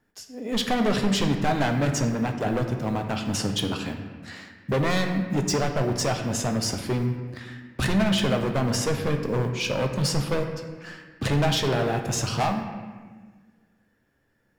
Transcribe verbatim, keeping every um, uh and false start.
יש כמה דרכים שניתן לאמץ על מנת להעלות את רמת ההכנסות שלכם. ביניהם יצירת ערוצי הכנסה נוספים, בחינה של עבודה נוספת או שעות נוספות, בחינה של העלאת השכר,